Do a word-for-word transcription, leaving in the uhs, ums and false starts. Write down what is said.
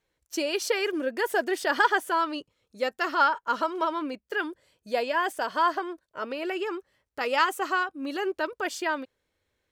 चेशैर्मृगसदृशः हसामि, यतः अहं मम मित्रं यया सहाहम् अमेलयं तया सह मिलन्तं पश्यामि।